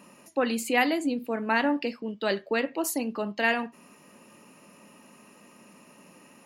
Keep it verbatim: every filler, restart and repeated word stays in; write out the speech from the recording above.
policiales informaron que junto al cuerpo se encontraron